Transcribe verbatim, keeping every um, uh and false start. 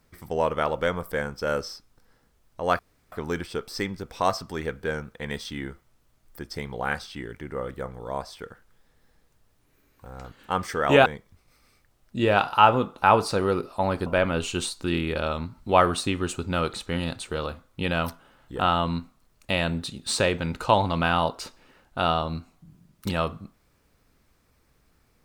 of a lot of Alabama fans, as a lack of leadership seems to possibly have been an issue for the team last year due to a young roster. Um, I'm sure Alabama. Yeah. yeah, I would I would say really only Alabama is just the um, wide receivers with no experience, really. You know, yeah. um, and Saban calling them out. Um, you know,